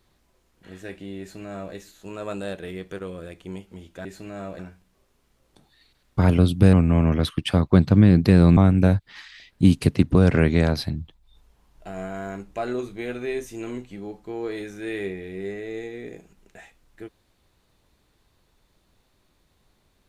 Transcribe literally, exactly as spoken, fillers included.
Es de aquí, es una, es una banda de reggae, pero de aquí me- mexicana. Es una, bueno, Palos Vero, no, no la he escuchado. Cuéntame de dónde anda y qué tipo de reggae hacen. ah, Palos Verdes, si no me equivoco, es de...